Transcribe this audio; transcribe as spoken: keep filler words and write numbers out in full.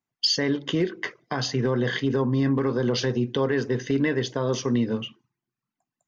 Selkirk ha sido elegido miembro de los Editores de Cine de Estados Unidos.